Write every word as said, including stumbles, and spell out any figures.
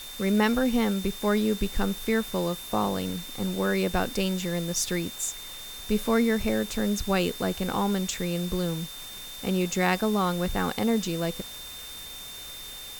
Remember him before you become fearful of falling and worry about danger in the streets, before your hair turns white like an almond tree in bloom, and you drag along without energy like a